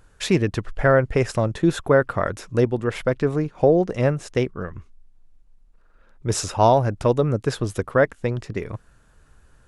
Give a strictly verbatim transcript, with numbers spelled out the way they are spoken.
Proceeded to prepare and paste on two square cards, labeled respectively Hold and Stateroom. Missus Hall had told them that this was the correct thing to do.